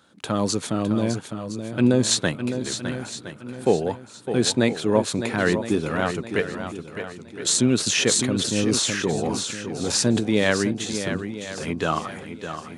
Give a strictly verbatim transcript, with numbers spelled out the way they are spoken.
Tiles are found there, and no snake lives there. For those snakes are often carried thither out of Britain. As soon as the ship comes near the shore, and the scent of the air reaches them, they die.